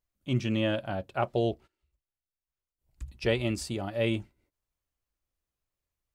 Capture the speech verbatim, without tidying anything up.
engineer at Apple, J N C I A.